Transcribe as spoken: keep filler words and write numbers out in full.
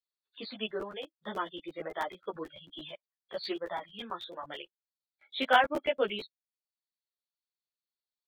किसी भी गिरोह ने धमाके की जिम्मेदारी कबूल नहीं की है। तस्वीर बता रही है मासूमा मलिक। शिकागो के पुलिस